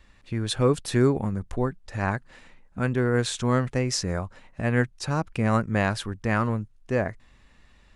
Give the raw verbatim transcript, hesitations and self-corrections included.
She was hove to on the port tack under a storm staysail, and her topgallant masts were down on deck.